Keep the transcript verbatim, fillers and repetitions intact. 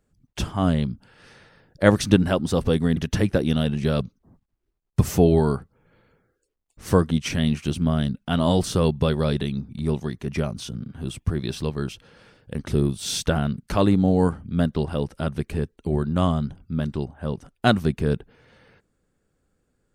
time. Ericsson didn't help himself by agreeing to take that United job before Fergie changed his mind, and also by writing Ulrika Jonsson, whose previous lovers include Stan Collymore, mental health advocate or non-mental health advocate.